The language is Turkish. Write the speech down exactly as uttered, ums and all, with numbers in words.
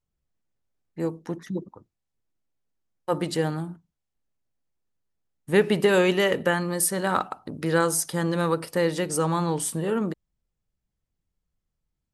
Yok bu çok. Tabii canım. Ve bir de öyle ben mesela biraz kendime vakit ayıracak zaman olsun diyorum.